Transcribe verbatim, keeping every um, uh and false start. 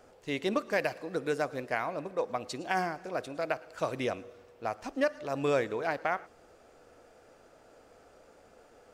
thì cái mức cài đặt cũng được đưa ra khuyến cáo là mức độ bằng chứng A, tức là chúng ta đặt khởi điểm là thấp nhất là mười đối iPad.